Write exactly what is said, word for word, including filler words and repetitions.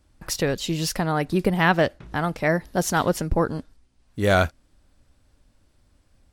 next to it. She's just kind of like, you can have it. I don't care. That's not what's important. Yeah.